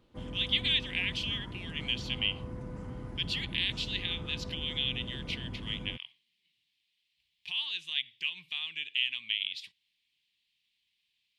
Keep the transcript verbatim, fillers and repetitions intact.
Like, you guys are actually reporting this to me. But you actually have this going on in your church right now. Paul is like dumbfounded and amazed.